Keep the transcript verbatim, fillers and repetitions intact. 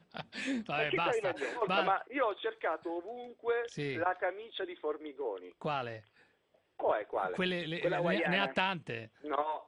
Vabbè, basta. Volta, ma io ho cercato ovunque sì. la camicia di Formigoni. Quale? Qual è, quale? Quelle, le, ne, ne ha tante. No.